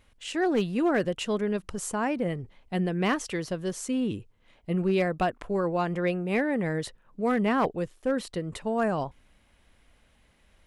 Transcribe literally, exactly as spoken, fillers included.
Surely you are the children of Poseidon, and the masters of the sea, and we are but poor wandering mariners, worn out with thirst and toil.